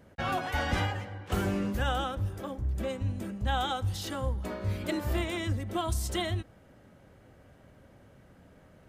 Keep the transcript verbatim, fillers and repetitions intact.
Another open, another show in Philly, Boston.